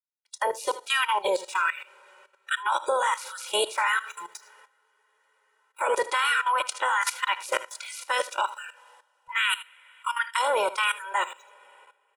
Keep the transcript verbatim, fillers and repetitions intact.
and subdued in his time, but not the less was he triumphant. From the day on which Phyllis had accepted his first offer, nay, on an earlier day than that,